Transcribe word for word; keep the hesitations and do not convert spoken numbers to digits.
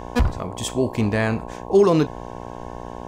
So I'm just walking down, all on the